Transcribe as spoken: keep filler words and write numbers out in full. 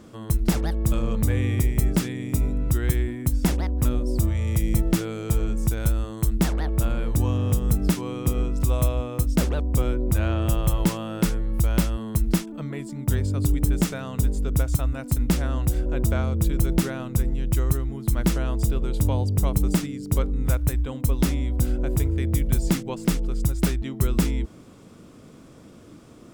Amazing grace, how sweet the sound. I once was lost, but now I'm found. Amazing grace, how sweet the sound. It's the best sound that's in town. I'd bow to the ground and your joy removes my frown. Still there's false prophecies, but in that they don't believe. I think they do deceive while sleeplessness they do relieve.